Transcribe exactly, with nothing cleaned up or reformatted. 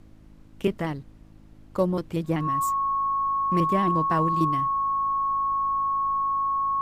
¿Qué tal? ¿Cómo te llamas? Me llamo Paulina.